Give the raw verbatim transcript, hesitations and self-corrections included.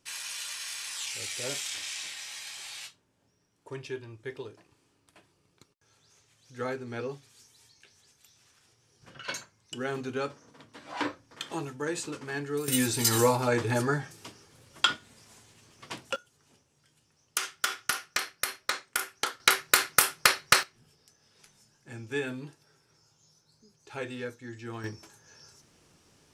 Like that. Quench it and pickle it. Dry the metal. Round it up on a bracelet mandrel using a rawhide hammer. And then tidy up your join.